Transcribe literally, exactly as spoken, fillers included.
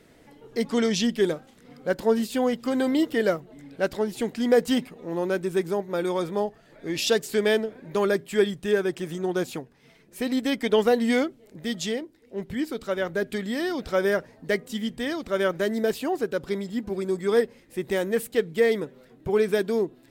écologique est là. La transition économique est là. La transition climatique, on en a des exemples malheureusement euh, chaque semaine dans l'actualité avec les inondations. C'est l'idée que dans un lieu dédié, on puisse, au travers d'ateliers, au travers d'activités, au travers d'animations, cet après-midi pour inaugurer, c'était un escape game pour les ados,